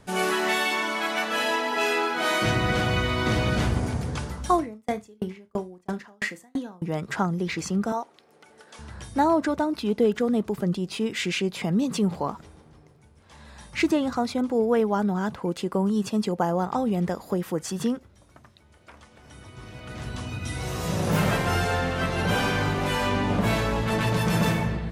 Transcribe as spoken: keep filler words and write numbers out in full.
澳人在节礼日购物将超十三亿澳元，创历史新高。南澳洲当局对州内部分地区实施全面禁火。世界银行宣布为瓦努阿图提供一千九百万澳元的恢复基金。